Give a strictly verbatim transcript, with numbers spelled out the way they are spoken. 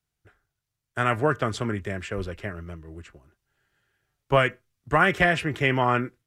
And I've worked on so many damn shows, I can't remember which one. But Brian Cashman came on